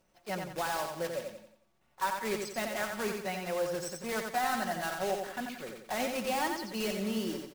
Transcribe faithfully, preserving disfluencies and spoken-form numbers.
in wild living. After he had spent everything, there was a severe famine in that whole country, and he began to be in need